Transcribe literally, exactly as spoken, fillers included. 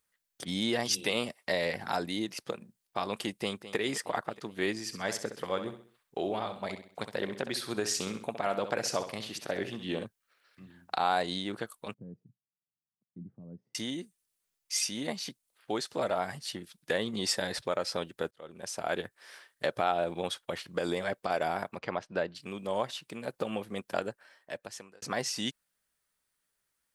Que a gente tem é, ali, eles plan- falam que tem três, quatro, quatro vezes mais petróleo, ou uma, uma quantidade muito absurda assim, comparada ao pré-sal que a gente extrai hoje em dia, né? Uhum. Aí o que é que acontece? Ele fala, se, se a gente for explorar, a gente der início à exploração de petróleo nessa área, é para, vamos supor, acho que Belém vai parar, que é uma cidade no norte, que não é tão movimentada, é para ser uma das mais ricas